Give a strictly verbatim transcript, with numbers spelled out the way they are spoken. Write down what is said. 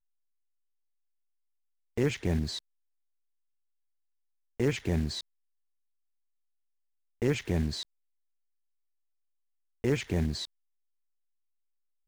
Ishkens. Ishkens. Ishkens. Ishkens.